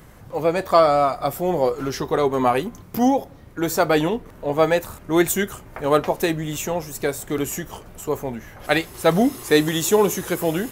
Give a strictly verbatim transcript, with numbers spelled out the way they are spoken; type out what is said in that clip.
On va mettre à, à fondre le chocolat au bain-marie. Pour le sabayon, on va mettre l'eau et le sucre et on va le porter à ébullition jusqu'à ce que le sucre soit fondu. Allez, ça bout, c'est à ébullition, le sucre est fondu.